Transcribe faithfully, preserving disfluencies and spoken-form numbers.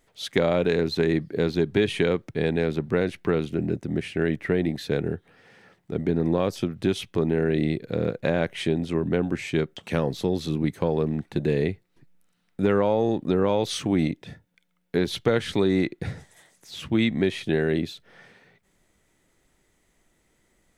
Scott as a as a bishop and as a branch president at the Missionary Training Center. I've been in lots of disciplinary uh, actions or membership councils, as we call them today. They're all they're all sweet, especially sweet missionaries.